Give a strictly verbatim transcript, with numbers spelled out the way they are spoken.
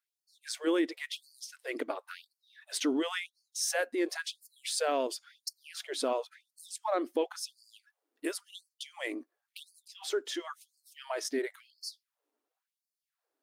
is really to get you to think about that, is to really set the intention for yourselves, to ask yourselves, is this what I'm focusing on? Is what I'm doing closer to or from my stated goals?